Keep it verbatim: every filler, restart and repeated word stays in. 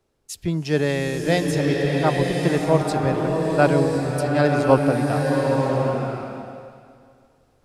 Spingere Renzi a mettere in campo tutte le forze per dare un segnale di svolta all'Italia.